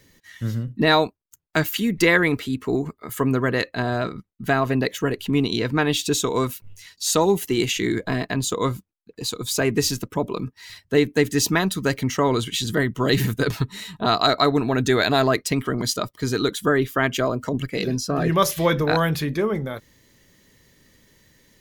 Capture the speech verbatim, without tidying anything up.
Mm-hmm. Now, a few daring people from the Reddit uh, Valve Index Reddit community have managed to sort of solve the issue and, and sort of sort of say this is the problem. They've they've dismantled their controllers, which is very brave of them. Uh, I, I wouldn't want to do it, and I like tinkering with stuff because it looks very fragile and complicated inside. You must void the warranty uh, doing that.